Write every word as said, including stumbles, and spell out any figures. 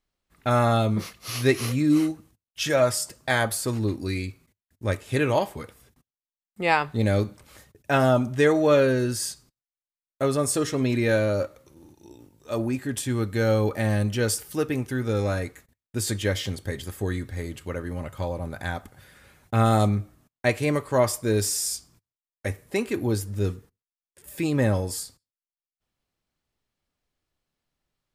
um, that you just absolutely like hit it off with. Yeah. You know, um, there was, I was on social media a week or two ago and just flipping through the, like the suggestions page, the For You page, whatever you want to call it on the app. Um, I came across this, I think it was the females